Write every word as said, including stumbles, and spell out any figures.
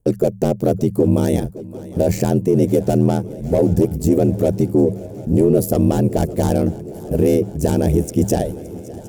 कलकत्ता प्रतिको माया र शान्ति निकेतनमा बौद्धिक जीवन प्रतिको न्यून सम्मानका कारण रे जान हिचकिचाए।